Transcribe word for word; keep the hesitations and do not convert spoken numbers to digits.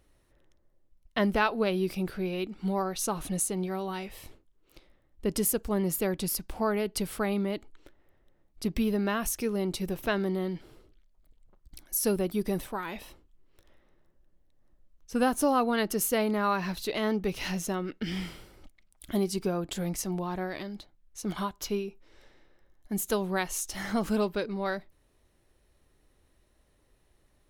And that way you can create more softness in your life. The discipline is there to support it, to frame it, to be the masculine to the feminine, so that you can thrive. So that's all I wanted to say. Now I have to end because um, I need to go drink some water and some hot tea and still rest a little bit more.